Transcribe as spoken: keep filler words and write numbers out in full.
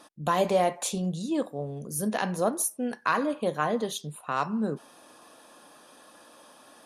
Bei der Tingierung sind ansonsten alle heraldischen Farben möglich.